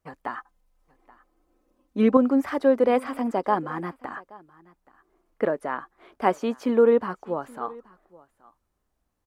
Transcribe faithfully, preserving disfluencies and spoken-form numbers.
일본군 사졸들의 사상자가 많았다. 그러자 다시 진로를 바꾸어서